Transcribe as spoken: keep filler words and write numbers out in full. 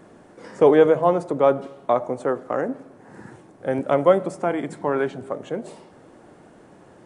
So we have a honest-to-God uh, conserved current, and I'm going to study its correlation functions.